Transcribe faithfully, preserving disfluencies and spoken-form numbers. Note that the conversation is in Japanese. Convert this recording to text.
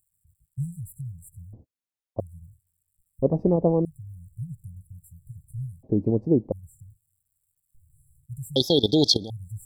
私の頭のという気持ちでいっぱい。急いで道中に